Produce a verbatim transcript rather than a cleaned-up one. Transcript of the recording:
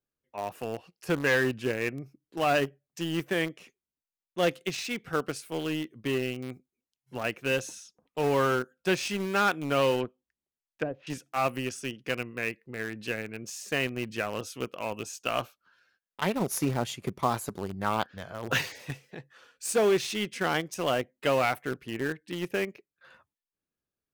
awful to Mary Jane? Like, do you think, like, is she purposefully being like this? Or does she not know that she's obviously gonna make Mary Jane insanely jealous with all this stuff? I don't see how she could possibly not know. So is she trying to, like, go after Peter, do you think?